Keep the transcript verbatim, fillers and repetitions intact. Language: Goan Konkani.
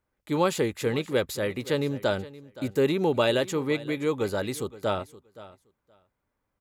किंवा शैक्षणीक वॅबसायटीच्या निमतान इतरी मोबायलाच्यो वेगवेगळ्यो गजाली सोदता.